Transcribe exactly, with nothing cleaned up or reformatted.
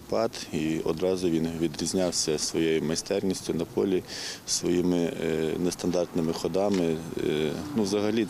Пад, і одразу він відрізнявся своєю майстерністю на полі, своїми нестандартними ходами. Ну, взагалі